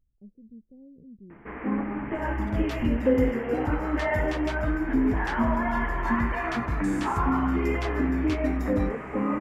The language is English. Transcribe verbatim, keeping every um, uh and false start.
I should be sorry indeed.